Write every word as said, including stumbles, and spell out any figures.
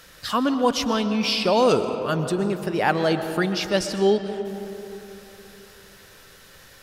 Come and watch my new show. I'm doing it for the Adelaide Fringe Festival.